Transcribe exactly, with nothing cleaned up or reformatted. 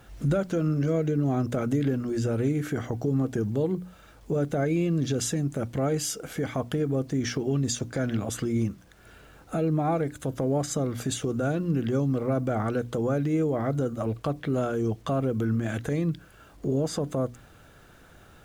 داتون يعلن عن تعديل وزاري في حكومة الظل وتعيين جاسينتا برايس في حقيبة شؤون السكان الأصليين. المعارك تتواصل في السودان لليوم الرابع على التوالي، وعدد القتلى يقارب المئتين، ووسط